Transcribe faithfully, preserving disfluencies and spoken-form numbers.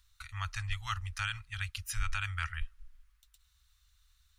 ematen digu ermitaren eraikitze dataren berri.